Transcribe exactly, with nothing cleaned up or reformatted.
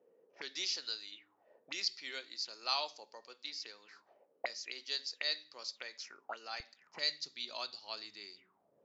Traditionally, this period is allowed for property sales, as agents and prospects alike tend to be on holiday.